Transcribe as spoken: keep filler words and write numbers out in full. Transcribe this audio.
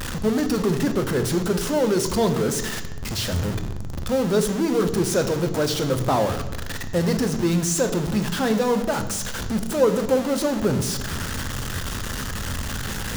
political hypocrites who control this Congress, he shuddered, told us we were to settle the question of power, and it is being settled behind our backs before the Congress opens.